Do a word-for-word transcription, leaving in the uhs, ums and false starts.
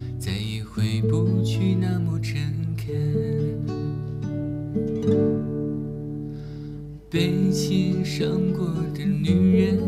再也回不去那么诚恳，被情伤过的女人